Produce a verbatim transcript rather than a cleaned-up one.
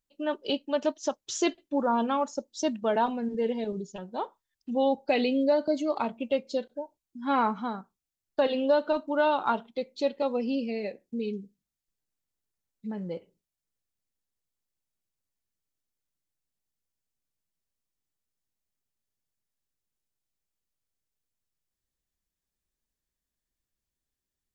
न, एक मतलब सबसे पुराना और सबसे बड़ा मंदिर है उड़ीसा का। वो कलिंगा का जो आर्किटेक्चर का, हाँ हाँ, कलिंगा का पूरा आर्किटेक्चर का वही है मेन मंदिर।